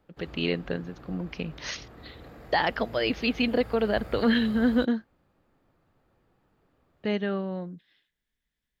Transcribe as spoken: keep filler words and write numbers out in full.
repetir, entonces como que está como difícil recordar todo. Pero